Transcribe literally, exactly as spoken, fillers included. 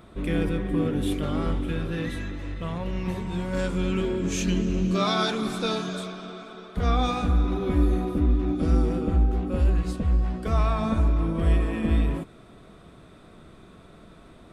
Together put a stop to this long revolution. God with us, God with us, God with